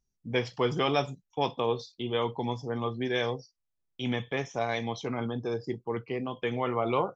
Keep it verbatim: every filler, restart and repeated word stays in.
Después veo las fotos y veo cómo se ven los videos y me pesa emocionalmente decir, ¿por qué no tengo el valor